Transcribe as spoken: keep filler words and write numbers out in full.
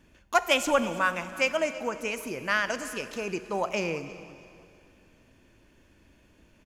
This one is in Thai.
ก็เจ๊ชวนหนูมาไงเจ๊ก็เลยกลัวเจ๊เสียหน้าแล้วจะเสียเครดิตตัวเอง